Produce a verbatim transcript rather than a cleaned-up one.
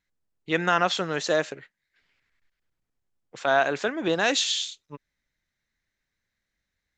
يمنع نفسه انه يسافر. فالفيلم بيناقش